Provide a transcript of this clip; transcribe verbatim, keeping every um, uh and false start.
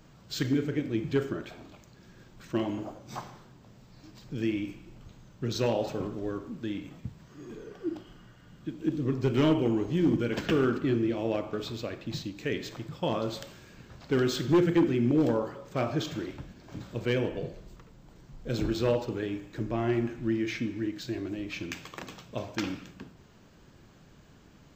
significantly different from the result or, or the, uh, the de novo review that occurred in the Alloc versus I T C case, because there is significantly more file history available as a result of a combined reissue reexamination of the